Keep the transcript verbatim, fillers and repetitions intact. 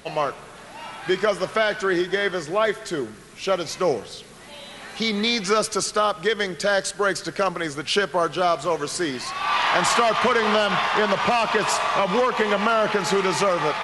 Walmart because the factory he gave his life to shut its doors. He needs us to stop giving tax breaks to companies that ship our jobs overseas and start putting them in the pockets of working Americans who deserve it.